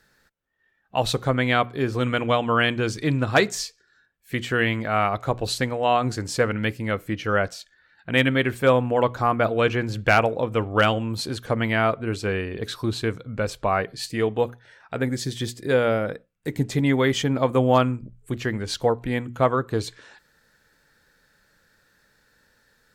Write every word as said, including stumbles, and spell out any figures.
Also coming up is Lin-Manuel Miranda's In the Heights, featuring uh, a couple sing-alongs and seven making-of featurettes. An animated film, Mortal Kombat Legends Battle of the Realms, is coming out. There's a exclusive Best Buy Steelbook. I think this is just uh, a continuation of the one featuring the Scorpion cover, because